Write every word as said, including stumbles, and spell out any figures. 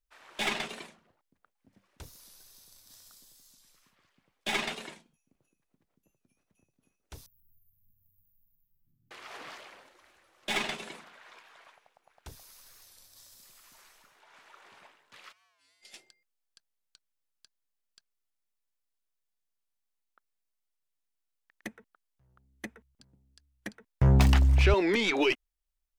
Show me what